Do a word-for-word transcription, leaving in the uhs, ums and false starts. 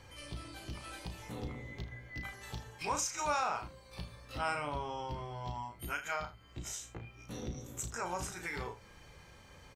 もしくはあのー、なんかいつか忘れたけど